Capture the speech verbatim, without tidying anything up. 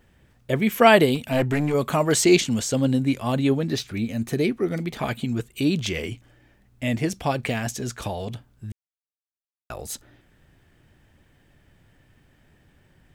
Every Friday, I bring you a conversation with someone in the audio industry, and today we're going to be talking with A J, and his podcast is called The Files.